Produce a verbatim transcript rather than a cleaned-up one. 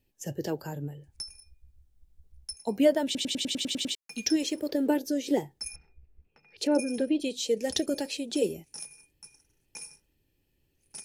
zapytał Karmel. Obiadam się i czuję się potem bardzo źle. Chciałabym dowiedzieć się, dlaczego tak się dzieje.